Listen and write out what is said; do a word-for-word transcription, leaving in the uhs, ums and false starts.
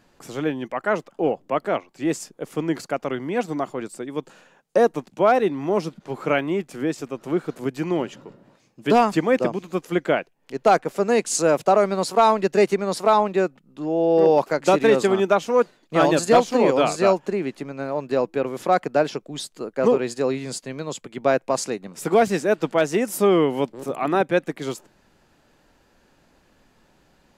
к сожалению, не покажет. О, покажет. Есть эф эн икс, который между находится. И вот этот парень может похоронить весь этот выход в одиночку. Ведь да, тиммейты да. будут отвлекать. Итак, эф эн икс, второй минус в раунде, третий минус в раунде. Ох, как До серьезно. третьего не дошло. Не, а, он нет, сделал дошло, три, да, он да. сделал три, ведь именно он делал первый фраг, и дальше Куст, который ну, сделал единственный минус, погибает последним. Согласись, эту позицию, вот она опять-таки же...